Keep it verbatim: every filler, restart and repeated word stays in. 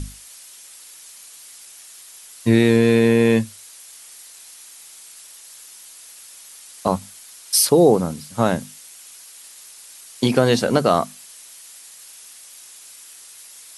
へえ。あ、そうなんです。はい。いい感じでした。なんか、